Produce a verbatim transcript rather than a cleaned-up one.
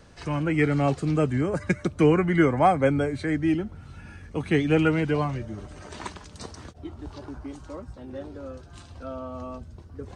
Şu anda yerin altında diyor. Doğru biliyorum abi, ben de şey değilim. Okey, ilerlemeye devam ediyoruz. Eat the coffee bean first and then the uh, the